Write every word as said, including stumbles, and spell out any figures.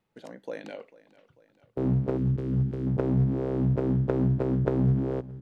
Every time we play a note. Play a note. Play a note.